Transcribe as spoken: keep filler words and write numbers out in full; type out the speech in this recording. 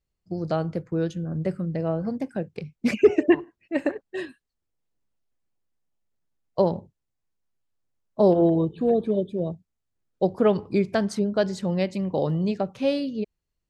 나한테 보여주면 안 돼? 그럼 내가 선택할게. 어, 어, 어, 좋아, 좋아, 좋아. 어, 그럼 일단 지금까지 정해진 거 언니가 케이크야?